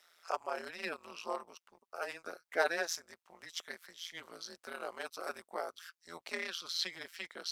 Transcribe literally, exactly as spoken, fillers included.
A maioria dos órgãos ainda carecem de políticas efetivas e treinamentos adequados. E o que isso significa?